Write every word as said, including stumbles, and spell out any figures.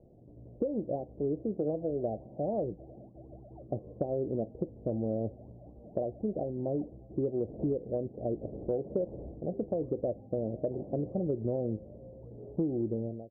Wait, actually, this is the level that has a sound in a pit somewhere, but I think I might be able to see it once I approach it, and I should probably get that chance. I'm, I'm kind of ignoring food, and I'm like,